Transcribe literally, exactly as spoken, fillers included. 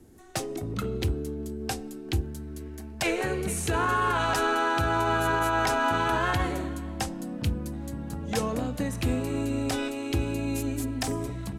Inside, your love is king.